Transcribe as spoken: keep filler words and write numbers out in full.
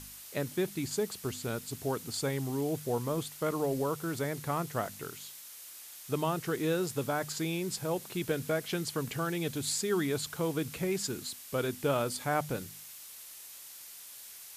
and fifty-six percent support the same rule for most federal workers and contractors. The mantra is the vaccines help keep infections from turning into serious COVID cases, but it does happen.